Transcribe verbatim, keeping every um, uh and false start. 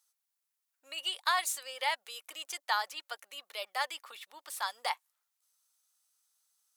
मिगी हर सवेरै बेकरी च ताजी पकदी ब्रैड्डा दी खुशबू पसंद ऐ।